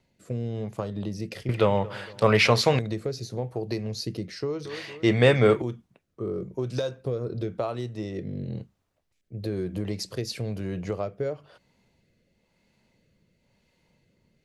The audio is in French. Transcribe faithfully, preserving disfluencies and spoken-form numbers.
Font enfin, ils les écrivent dans dans les chansons, donc des fois, c'est souvent pour dénoncer quelque chose et même, heu, au heu, au-delà de pa de parler des, mmh, de de l'expression du du rappeur